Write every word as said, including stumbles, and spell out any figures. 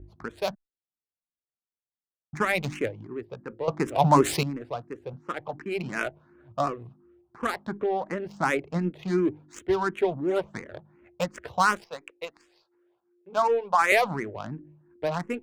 perception. What I'm trying to show you is that the book is almost seen as like this encyclopedia of practical insight into spiritual warfare. It's classic. It's known by everyone. But I think